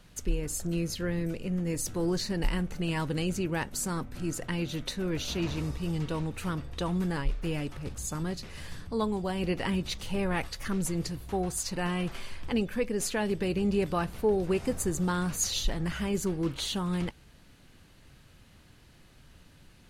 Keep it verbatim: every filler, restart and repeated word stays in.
S B S Newsroom. In this bulletin, Anthony Albanese wraps up his Asia tour as Xi Jinping and Donald Trump dominate the APEC summit. A long-awaited Aged Care Act comes into force today. And in cricket, Australia beat India by four wickets as Marsh and Hazlewood shine.